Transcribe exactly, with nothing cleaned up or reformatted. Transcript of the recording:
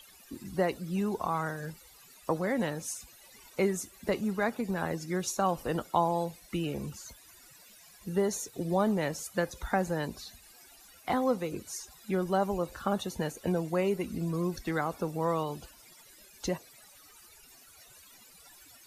that you are awareness is that you recognize yourself in all beings. This oneness that's present elevates your level of consciousness and the way that you move throughout the world to